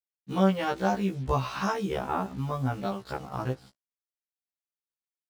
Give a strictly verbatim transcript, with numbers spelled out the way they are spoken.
menyadari bahaya mengandalkan Arif.